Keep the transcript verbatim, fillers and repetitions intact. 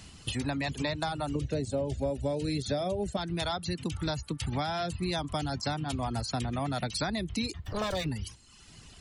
Izy olona miandry lano an'olotra izao vaovao izao faly miarahaba izay tompo lasy tompo vavy ampanajana no anasananao narak'izany amin'ity maraina ity.